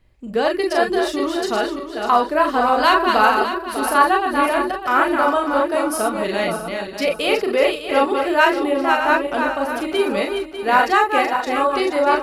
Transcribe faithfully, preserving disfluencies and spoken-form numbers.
गर्गचन्द्र शुरू छल आ ओकरा हरौलाक बाद सुसालक भिड़ंत आन गामक लोकनि सँ भेलनि जे एक बेर प्रमुख राजनिर्माताक अनुपस्थितिमे राजाकेँ चुनौती देबाक